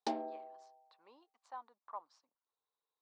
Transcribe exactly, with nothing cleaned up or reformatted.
Yes, to me it sounded promising.